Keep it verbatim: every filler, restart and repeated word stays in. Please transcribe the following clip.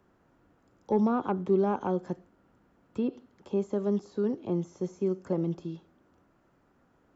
Omar Abdullah Al-Khatib, Kesavan Soon and Cecil Clementi.